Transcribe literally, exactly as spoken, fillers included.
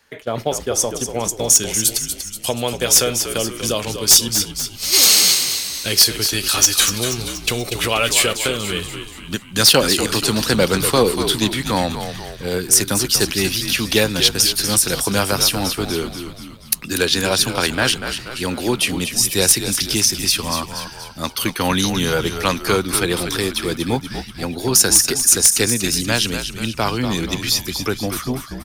Clairement, ce qui est ressorti pour l'instant, c'est juste prendre moins de personnes, se faire le plus d'argent possible. Avec ce côté écraser tout le monde, puis on conclura là-dessus après. Mais... Bien sûr, et pour te montrer ma bonne foi, au tout début, quand euh, c'est un truc qui s'appelait V Q G A N, je sais pas si tu te souviens, c'est la première version un peu de, de la génération par image, et en gros, tu mettais, c'était assez compliqué, c'était sur un, un truc en ligne avec plein de codes où il fallait rentrer, tu vois, des mots, et en gros, ça, ça scannait des images, mais une par une, et au début, c'était complètement flou.